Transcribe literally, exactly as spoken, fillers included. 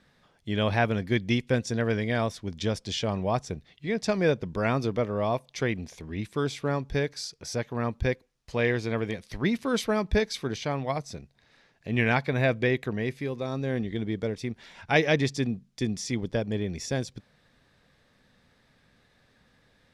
you know, having a good defense and everything else with just Deshaun Watson. You're going to tell me that the Browns are better off trading three first-round picks, a second-round pick, players and everything, three first-round picks for Deshaun Watson, and you're not going to have Baker Mayfield on there and you're going to be a better team? I, I just didn't didn't see what that made any sense. But